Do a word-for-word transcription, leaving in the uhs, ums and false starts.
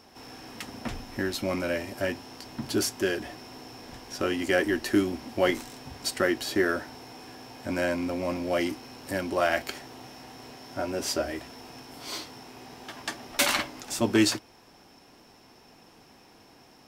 Here's one that I, I just did. So you got your two white stripes here, and then the one white and black on this side. So basically